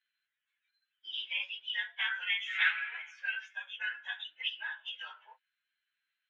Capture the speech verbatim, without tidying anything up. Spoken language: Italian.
I livelli di lattato nel sangue sono stati valutati prima e dopo